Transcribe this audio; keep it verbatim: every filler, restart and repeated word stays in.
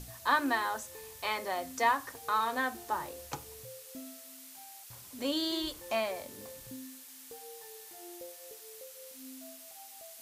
a mouse, and a duck on a bike. The end.